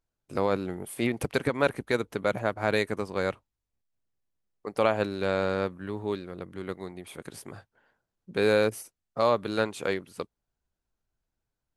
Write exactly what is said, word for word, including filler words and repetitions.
اللي هو ال- في انت بتركب مركب كده، بتبقى رحلة بحرية كده صغيرة، وانت رايح البلو هول ولا بلو لاجون، دي مش فاكر اسمها. بس اه باللانش، ايوه بالظبط.